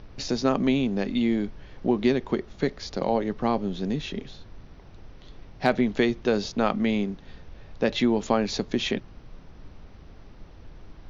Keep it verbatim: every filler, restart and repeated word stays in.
This does not mean that you will get a quick fix to all your problems and issues. Having faith does not mean that you will find sufficient